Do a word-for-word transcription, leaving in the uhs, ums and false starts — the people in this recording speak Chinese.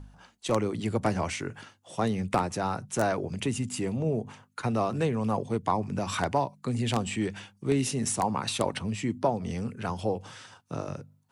交流一个半小时。欢迎大家在我们这期节目看到内容呢，我会把我们的海报更新上去，微信扫码小程序报名，然后呃